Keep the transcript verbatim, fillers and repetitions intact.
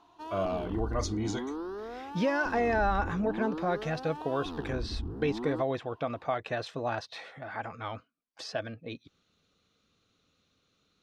Uh, you working on some music? Yeah, I, uh, I'm working on the podcast, of course, because basically I've always worked on the podcast for the last, I don't know, seven, eight years.